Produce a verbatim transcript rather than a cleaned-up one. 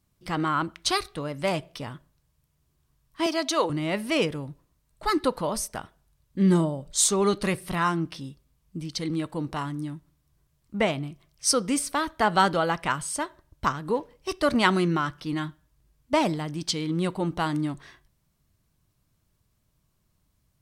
Ma certo è vecchia. Hai ragione, è vero. Quanto costa? No, solo tre franchi, dice il mio compagno. Bene, soddisfatta vado alla cassa, pago e torniamo in macchina. Bella, dice il mio compagno.